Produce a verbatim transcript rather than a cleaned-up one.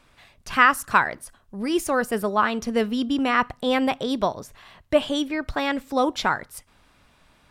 Task cards, resources aligned to the V B map and the A B L S, behavior plan flowcharts.